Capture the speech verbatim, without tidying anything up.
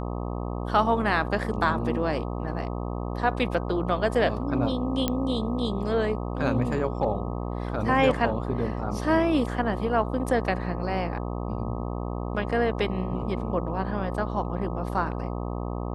เข้าห้องน้ำก็คือตามไปด้วยนั่นแหละถ้าปิดประตูน้องก็จะแบบงิงงิงงิงงิงเลยขนาดไม่ใช่เจ้าของใช่ค่ะคือเดินตามใช่ขนาดที่เราเพิ่งเจอกันครั้งแรกอ่ะมันก็เลยเป็นเหตุผลว่าทำไมเจ้าของเขาถึงมาฝากเลย